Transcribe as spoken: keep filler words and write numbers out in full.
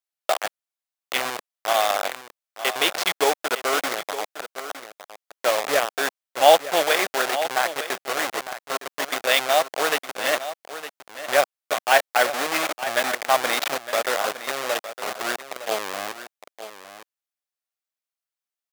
and uh, it makes you go for the birdie. So yeah, there's multiple ways where they can not get this birdie. They can perfectly be laying up, or they can miss. Yeah, so I, I really commend the combination with weather. I really like the group.